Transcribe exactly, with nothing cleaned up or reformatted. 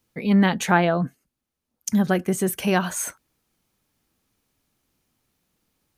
in that trial of like, this is chaos.